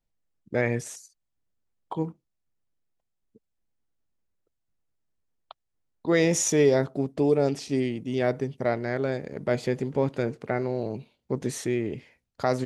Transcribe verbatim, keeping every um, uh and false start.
É, s- co- conhecer a cultura antes de, de adentrar nela é bastante importante para não acontecer casos